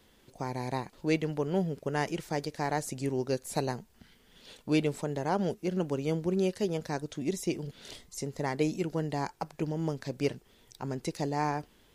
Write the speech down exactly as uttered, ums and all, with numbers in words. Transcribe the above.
kwarara wedin bonno hun kuna irfaji kara sigiro ga salan wedin fondaramu irna boryen burnye kan yanka ga tu irse in sintana dai irgonda Abdu Mamman Kabir amantikala